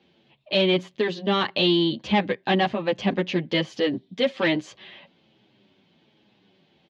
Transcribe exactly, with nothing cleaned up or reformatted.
and it's there's not a temp enough of a temperature distant difference